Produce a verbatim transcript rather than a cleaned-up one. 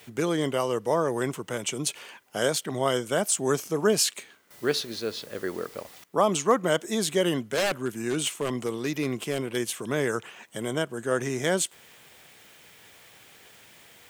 billion dollars borrow-in for pensions. I asked him why that's worth the risk. Risk exists everywhere, Bill. Rahm's roadmap is getting bad reviews from the leading candidates for mayor, and in that regard, he has